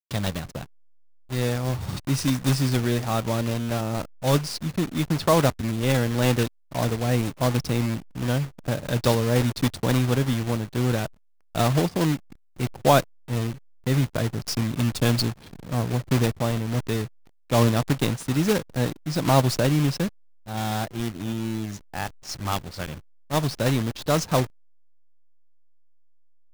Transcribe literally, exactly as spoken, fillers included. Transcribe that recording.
can they bounce back? Yeah, well, this is this is a really hard one, and uh, odds you can you can throw it up in the air and land it either way. Either team, you know, a dollar eighty, two twenty, whatever you want to do it at. Uh, Hawthorn are quite uh, heavy favourites in, in terms of uh, what who they're playing and what they're going up against. It is it uh, is it Marvel Stadium? You said? Uh, it is at Marvel Stadium. Marvel Stadium, which does help